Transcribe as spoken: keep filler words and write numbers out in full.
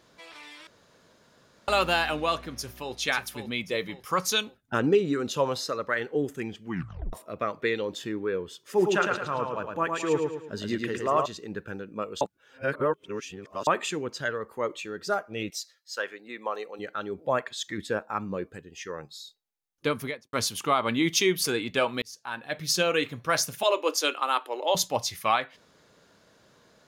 Hello there and welcome to Full Chat with me, David Prutton. And me, Ewan Thomas, celebrating all things we love about being on two wheels. Full, Full Chat is powered by Bikesure as the U K's largest independent motorsport. Bikesure will tailor a quote to your exact needs, saving you money on your annual bike, scooter and moped insurance. Don't forget to press subscribe on YouTube so that you don't miss an episode, or you can press the follow button on Apple or Spotify.